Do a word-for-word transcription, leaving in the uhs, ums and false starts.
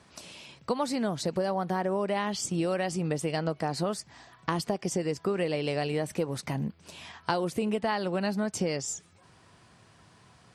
Como si no, se puede aguantar horas y horas investigando casos hasta que se descubre la ilegalidad que buscan. Agustín, ¿qué tal? Buenas noches.